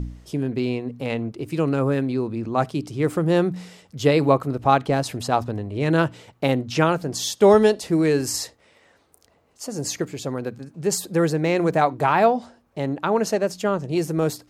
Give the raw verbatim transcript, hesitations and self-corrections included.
human being. And if you don't know him, you will be lucky to hear from him. Jay, welcome to the podcast from South Bend, Indiana. And Jonathan Storment, who is, it says in scripture somewhere that this there is a man without guile. And I want to say that's Jonathan. He is the most